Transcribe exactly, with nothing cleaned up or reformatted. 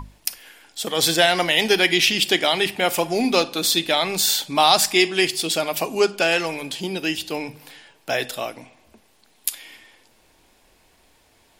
sodass es einen am Ende der Geschichte gar nicht mehr verwundert, dass sie ganz maßgeblich zu seiner Verurteilung und Hinrichtung beitragen.